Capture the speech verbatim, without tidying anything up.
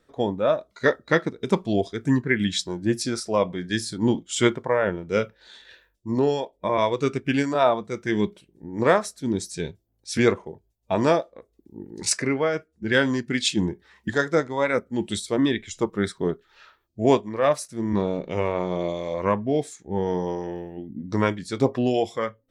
Да? Как, как это? Это плохо, это неприлично. Дети слабые, дети, ну, все это правильно, да. Но а, вот эта пелена вот этой вот нравственности сверху, она скрывает реальные причины. И когда говорят, ну, то есть в Америке что происходит? Вот, нравственно э, рабов э, гнобить, это плохо.